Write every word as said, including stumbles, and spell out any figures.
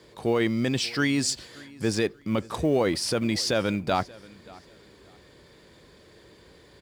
McCoy Ministries. Visit McCoy seventy-seven dot com.